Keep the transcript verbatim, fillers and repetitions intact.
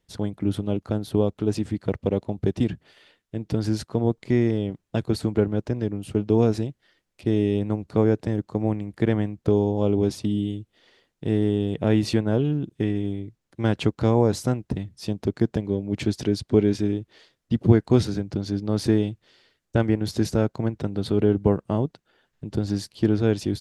o incluso no alcanzo a clasificar para competir. Entonces, como que acostumbrarme a tener un sueldo base que nunca voy a tener como un incremento o algo así eh, adicional, eh, me ha chocado bastante. Siento que tengo mucho estrés por ese tipo de cosas. Entonces, no sé, también usted estaba comentando sobre el burnout. Entonces, quiero saber si